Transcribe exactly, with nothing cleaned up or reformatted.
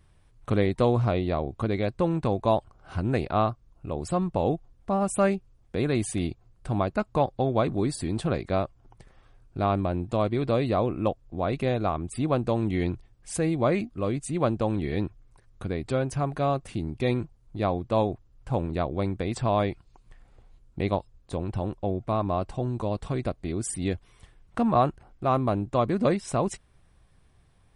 佢哋都係由佢哋嘅東道國肯尼亞、盧森堡、巴西、比利時同埋德國奧委會選出嚟㗎。難民代表隊有六位嘅男子運動員，四位女子運動員，佢哋將參加田徑、柔道同游泳比賽。美國總統奧巴馬通過推特表示啊，今晚難民代表隊首次